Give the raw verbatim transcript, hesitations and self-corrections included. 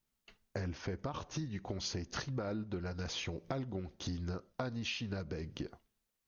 Elle fait partie du conseil tribal de la nation algonquine Anishinaabeg.